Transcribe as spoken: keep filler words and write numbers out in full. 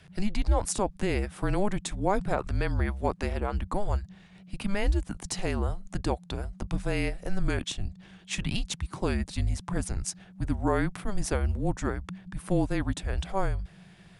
And he did not stop there, for in order to wipe out the memory of what they had undergone, he commanded that the tailor, the doctor, the purveyor, and the merchant should each be clothed in his presence with a robe from his own wardrobe before they returned home.